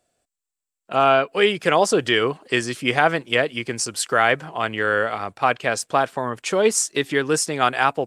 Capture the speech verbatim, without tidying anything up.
Uh, what you can also do is, if you haven't yet, you can subscribe on your uh, podcast platform of choice. If you're listening on Apple